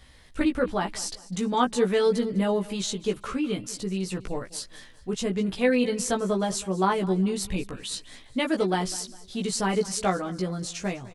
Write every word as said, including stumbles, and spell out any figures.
Pretty perplexed, Dumont d'Urville didn't know if he should give credence to these reports, which had been carried in some of the less reliable newspapers. Nevertheless, he decided to start on Dylan's trail.